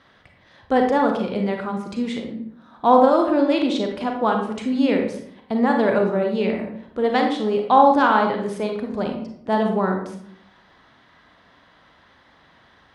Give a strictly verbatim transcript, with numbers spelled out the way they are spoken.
but delicate in their constitution. Although her ladyship kept one for two years, another over a year, but eventually all died of the same complaint, that of worms.